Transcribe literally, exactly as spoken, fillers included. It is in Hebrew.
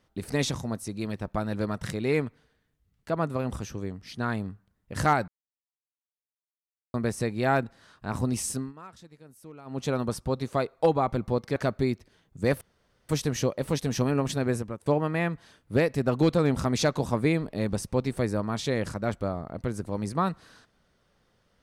לפני שאנחנו מציגים את הפאנל ומתחילים, כמה דברים חשובים. שניים. אחד, בהישג יד, אנחנו נשמח שתיכנסו לעמוד שלנו בספוטיפיי או באפל פודקאסט כפית, ואיפה שאתם, איפה שאתם שומעים, לא משנה באיזה פלטפורמה מהם, ותדרגו אותנו עם חמישה כוכבים, בספוטיפיי זה ממש חדש, באפל זה כבר מזמן,